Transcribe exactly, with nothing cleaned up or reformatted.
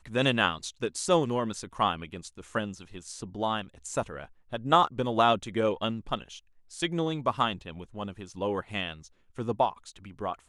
then announced that so enormous a crime against the friends of his sublime et cetera had not been allowed to go unpunished, signaling behind him with one of his lower hands for the box to be brought